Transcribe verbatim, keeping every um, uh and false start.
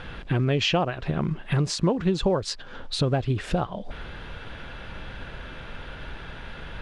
And they shot at him, and smote his horse, so that he fell.